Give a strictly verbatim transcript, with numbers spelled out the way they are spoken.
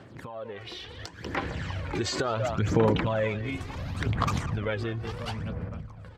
Varnish the stuff before applying the resin.